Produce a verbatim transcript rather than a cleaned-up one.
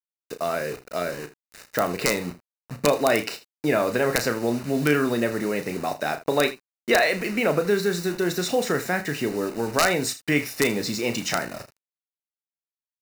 uh, uh, John McCain. But, like, you know, the Democrats will, will literally never do anything about that. But, like, yeah, it, you know, but there's, there's there's this whole sort of factor here where, where Ryan's big thing is he's anti-China.